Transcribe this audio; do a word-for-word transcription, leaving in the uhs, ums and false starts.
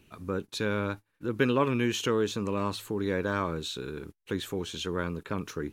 But uh, there have been a lot of news stories in the last forty-eight hours. Uh, police forces around the country